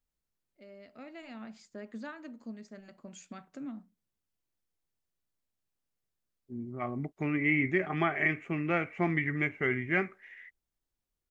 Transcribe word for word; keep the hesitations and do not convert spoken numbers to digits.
Ee, öyle ya işte. Güzel de bu konuyu seninle konuşmak, değil mi? Vallahi bu konu iyiydi ama en sonunda son bir cümle söyleyeceğim.